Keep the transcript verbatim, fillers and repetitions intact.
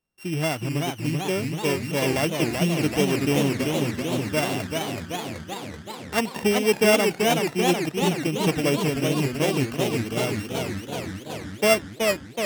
He had him as a teacher, so I like the thing that they were doing, doing, doing that. I'm cool with that, I'm cool with the teaching stipulation, and it's totally cool with that. But, but, but.